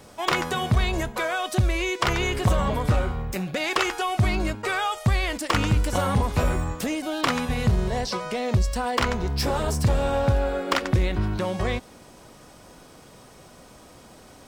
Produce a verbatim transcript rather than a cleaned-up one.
Only don't bring your girl to meet me, cause I'm a flirt. And baby, don't bring your girlfriend to eat, cause I'm a flirt. Please believe it, unless your game is tight and you trust her, then don't bring